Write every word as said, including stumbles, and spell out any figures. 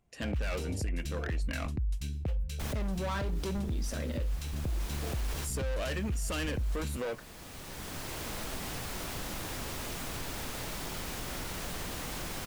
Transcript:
ten thousand signatories now. And why didn't you sign it? So I didn't sign it, first of all.